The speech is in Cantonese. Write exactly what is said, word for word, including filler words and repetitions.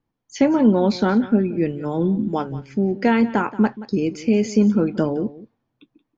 請問我想去元朗雲富街搭乜嘢車先去到